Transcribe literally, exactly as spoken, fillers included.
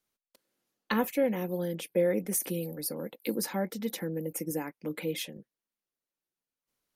After an avalanche buried the skiing resort, it was hard to determine its exact location.